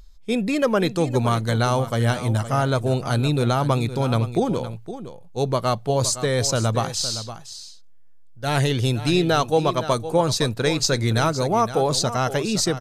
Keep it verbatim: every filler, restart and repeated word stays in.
Hindi naman ito gumagalaw kaya inakala kong anino lamang ito ng puno o baka poste sa labas. Dahil hindi na ako makapag-concentrate sa ginagawa ko sa kakaisip